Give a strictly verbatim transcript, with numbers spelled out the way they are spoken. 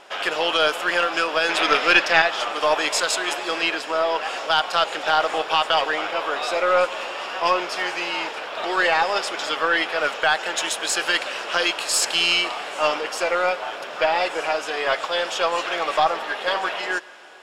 Can hold a three hundred mil lens with a hood attached with all the accessories that you'll need as well, laptop compatible, pop-out rain cover, et cetera. Onto the Borealis, which is a very kind of backcountry specific hike, ski, um, et cetera bag that has a uh, clamshell opening on the bottom for your camera gear.